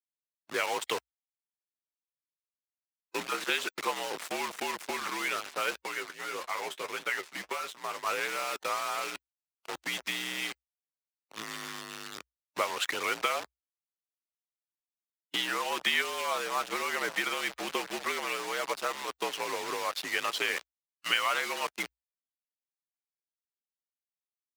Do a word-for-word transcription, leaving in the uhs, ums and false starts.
de agosto. Entonces, como full, full, full ruina, ¿sabes? Porque primero, agosto renta que flipas, marmarela, tal, popiti, mmm, vamos, que renta. Y luego, tío, además, bro, que me pierdo mi puto cumple, que me lo voy a pasar todo solo, bro, así que no sé, me vale como